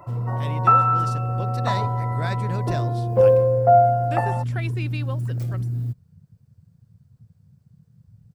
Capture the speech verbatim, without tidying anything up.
How do you do it? Really simple. Book today at graduate hotels dot com. This is Tracy V. Wilson from